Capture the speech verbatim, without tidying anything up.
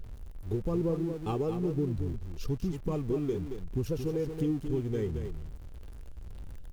গোপালবাবু আবাল্য বন্ধু সতীশ পাল বললেন, প্রশাসনের কেউ খোঁজ নেয় নাই।